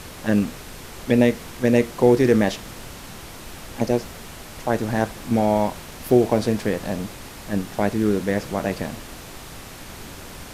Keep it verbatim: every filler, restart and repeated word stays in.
and when I when I go to the match, I just try to have more full concentrate and and try to do the best what I can.